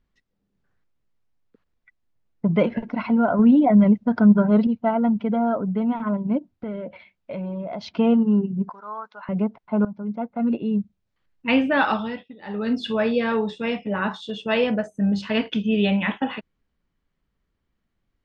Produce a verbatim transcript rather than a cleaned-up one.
تصدقي فكرة حلوة قوي. أنا لسه كان ظاهر لي فعلا كده قدامي على النت آه، آه، أشكال ديكورات وحاجات حلوة. طب أنت عايزة تعملي إيه؟ عايزة أغير في الألوان شوية وشوية في العفش شوية، بس مش حاجات كتير، يعني عارفة الحاجات.